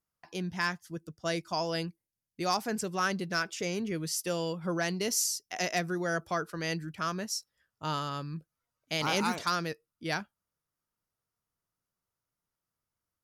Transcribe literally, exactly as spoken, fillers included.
impact with the play calling. The offensive line did not change. It was still horrendous everywhere apart from Andrew Thomas. Um, and I, Andrew I, Thomas, yeah.